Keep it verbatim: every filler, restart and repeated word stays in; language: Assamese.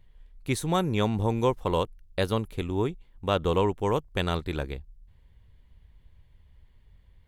কিছুমান নিয়ম-ভংগৰ ফলত এজন খেলুৱৈ বা দলৰ ওপৰত পেনাল্টি লাগে।